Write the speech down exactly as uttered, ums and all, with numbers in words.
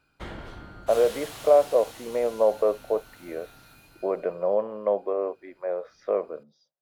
Under this class of female noble courtiers were the known noble female servants.